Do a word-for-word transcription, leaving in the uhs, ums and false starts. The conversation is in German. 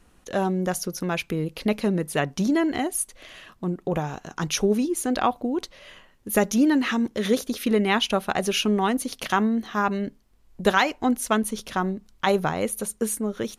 ähm, dass du zum Beispiel Knäcke mit Sardinen isst und, oder Anchovies sind auch gut. Sardinen haben richtig viele Nährstoffe, also schon neunzig Gramm haben dreiundzwanzig Gramm Eiweiß. Das ist eine,